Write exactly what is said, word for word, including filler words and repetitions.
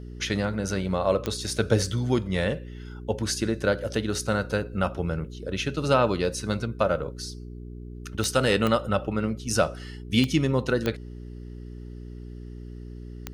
už je nějak nezajímá, ale prostě jste bezdůvodně opustili trať a teď dostanete napomenutí. A když je to v závodě, ať si vem ten paradox, dostane jedno napomenutí za výjetí mimo trať, ve